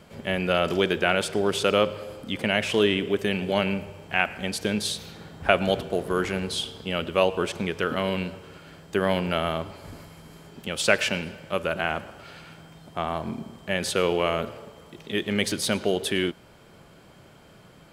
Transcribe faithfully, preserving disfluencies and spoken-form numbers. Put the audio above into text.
and uh, the way the data store is set up, you can actually, within one app instance, have multiple versions. You know, developers can get their own, their own, uh, you know, section of that app, um, and so uh, it, it makes it simple to